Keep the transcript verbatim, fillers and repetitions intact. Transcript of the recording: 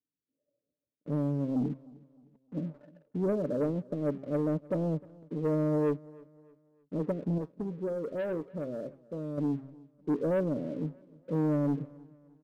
Um, yeah, the last I, I left off was I got my C J O card from the airline, and